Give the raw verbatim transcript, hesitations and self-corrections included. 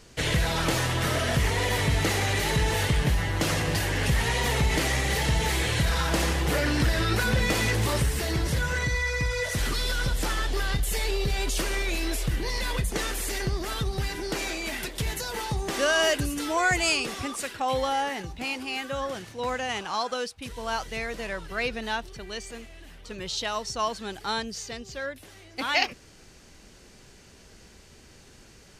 Pensacola and Panhandle and Florida and all those people out there that are brave enough to listen to Michelle Salzman Uncensored. I'm